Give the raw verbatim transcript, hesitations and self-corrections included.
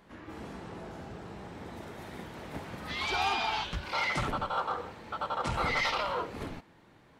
Jump!